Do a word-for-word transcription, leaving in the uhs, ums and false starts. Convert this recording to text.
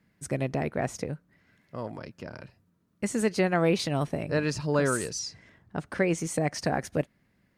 is going to digress to. Oh, my God. This is a generational thing. That is hilarious. Of, of crazy sex talks. But